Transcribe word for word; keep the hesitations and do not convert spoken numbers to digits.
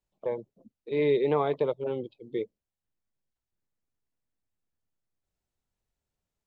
طيب، ايه ايه نوعية الافلام اللي بتحبيه؟